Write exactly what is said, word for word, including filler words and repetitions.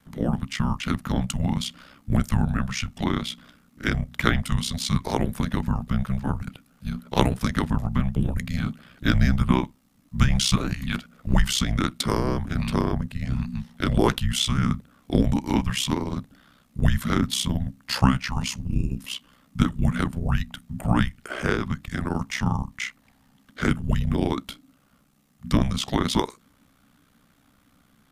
or the church have come to us, went through our membership class, and came to us and said, I don't think I've ever been converted. Yeah. I don't think I've ever been born again, and ended up being saved. We've seen that time and time again. Mm-hmm. And like you said, on the other side, we've had some treacherous wolves that would have wreaked great havoc in our church had we not done this class. I,